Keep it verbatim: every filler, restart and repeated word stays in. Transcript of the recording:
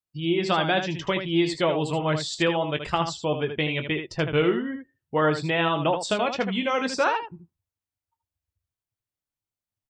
years. I imagine twenty years ago it was almost still on the cusp of it being a bit taboo, whereas now not so much. Have you noticed that?